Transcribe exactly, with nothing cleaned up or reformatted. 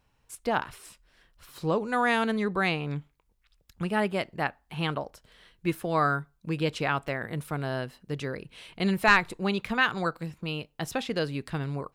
stuff floating around in your brain. We got to get that handled before we get you out there in front of the jury. And in fact, when you come out and work with me, especially those of you who come and work